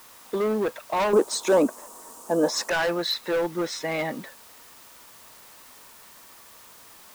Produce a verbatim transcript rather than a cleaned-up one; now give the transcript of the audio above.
blew with all its strength, and the sky was filled with sand.